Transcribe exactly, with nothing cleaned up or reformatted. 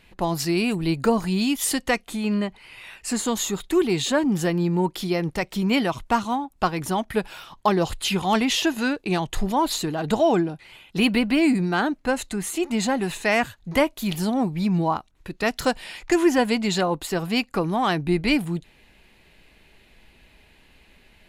chimpanzés ou les gorilles se taquinent. Ce sont surtout les jeunes animaux qui aiment taquiner leurs parents, par exemple en leur tirant les cheveux et en trouvant cela drôle. Les bébés humains peuvent aussi déjà le faire dès qu'ils ont huit mois. Peut-être que vous avez déjà observé comment un bébé vous